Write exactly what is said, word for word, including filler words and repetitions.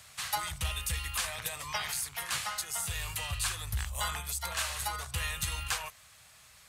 We about to take the crowd down to Mike's and Creek. Just sandbar chillin' under the stars with a banjo bar.